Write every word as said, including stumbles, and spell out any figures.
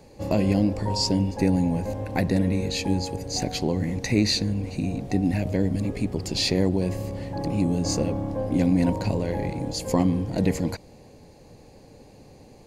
A young person dealing with identity issues, with sexual orientation. He didn't have very many people to share with, and he was a young man of color. He was from a different country.